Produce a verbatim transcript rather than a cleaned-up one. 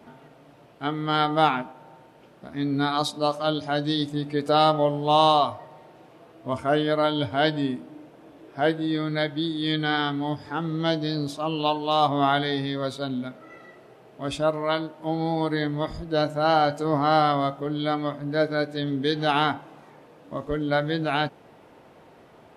أما بعد، فإن أصدق الحديث كتاب الله، وخير الهدي هدي نبينا محمد صلى الله عليه وسلم، وشر الأمور محدثاتها، وكل محدثة بدعة، وكل بدعة